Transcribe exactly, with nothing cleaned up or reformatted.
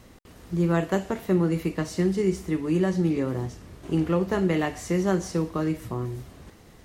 Llibertat per fer modificacions i distribuir les millores, inclou també l'accés al seu codi font.